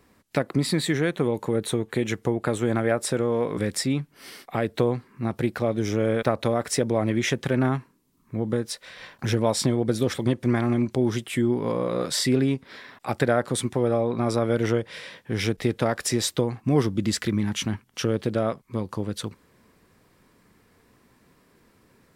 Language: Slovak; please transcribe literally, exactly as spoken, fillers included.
Tak myslím si, že je to veľkou vecou, keďže poukazuje na viacero vecí. Aj to napríklad, že táto akcia bola nevyšetrená vôbec, že vlastne vôbec došlo k neprimeranému použitiu e, síly. A teda, ako som povedal na záver, že, že tieto akcie sto môžu byť diskriminačné, čo je teda veľkou vecou.